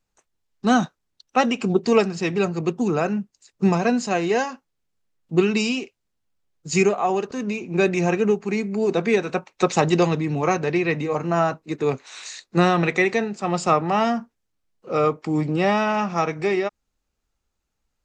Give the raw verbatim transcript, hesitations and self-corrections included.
Nah, tadi kebetulan saya bilang kebetulan kemarin saya beli Zero Hour tuh di nggak di harga dua puluh ribu, tapi ya tetap tetap saja dong lebih murah dari Ready or Not gitu. Nah, mereka ini kan sama-sama eh, punya harga yang